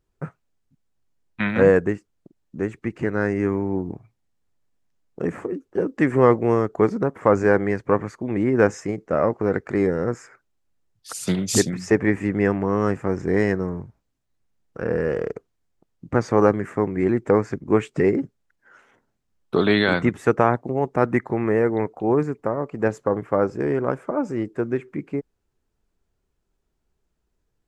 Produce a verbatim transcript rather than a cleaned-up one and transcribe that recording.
Uhum. É, desde, desde pequeno aí eu. Aí foi, eu tive alguma coisa, né, pra fazer as minhas próprias comidas, assim e tal, quando era criança. Sim, Sempre, sim. sempre vi minha mãe fazendo, o pessoal da minha família, então eu sempre gostei. Tô E ligado. tipo, se eu tava com vontade de comer alguma coisa e tal, que desse pra me fazer, eu ia lá e fazia. Então desde pequeno